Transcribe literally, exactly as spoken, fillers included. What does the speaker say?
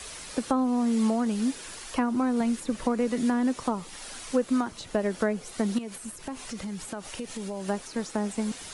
The following morning, Count Marlanx reported at nine o'clock, with much better grace than he had suspected himself capable of exercising.